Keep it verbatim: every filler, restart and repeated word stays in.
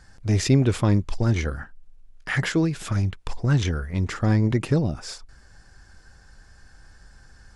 They seem to find pleasure, actually find pleasure in trying to kill us.